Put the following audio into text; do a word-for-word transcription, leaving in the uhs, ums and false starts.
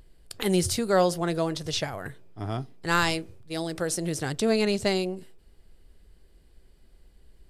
And these two girls want to go into the shower. Uh-huh. And I, the only person who's not doing anything,